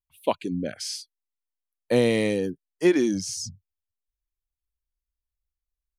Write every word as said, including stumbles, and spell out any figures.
fucking mess. And it is